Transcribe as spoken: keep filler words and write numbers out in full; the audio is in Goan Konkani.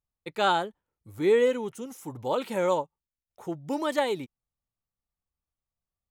काल वेळेर वचून फुटबॉल खेळ्ळो. खुब्ब मजा आयली.